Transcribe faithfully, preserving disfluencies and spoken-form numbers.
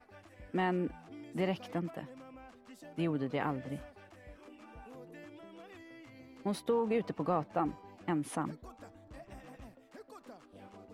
Men det räckte inte. Det gjorde det aldrig. Hon stod ute på gatan, ensam.